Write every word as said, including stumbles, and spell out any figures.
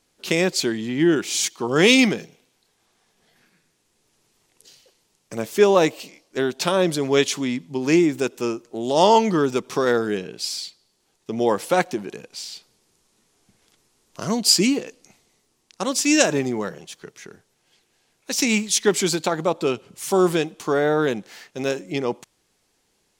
cancer, you're screaming. And I feel like there are times in which we believe that the longer the prayer is, the more effective it is. I don't see it. I don't see that anywhere in Scripture. I see scriptures that talk about the fervent prayer and, and the, you know,